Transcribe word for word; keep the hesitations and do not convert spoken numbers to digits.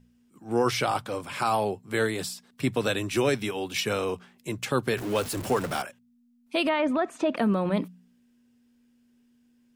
Rorschach of how various people that enjoyed the old show interpret what's important about it. Hey guys, let's take a moment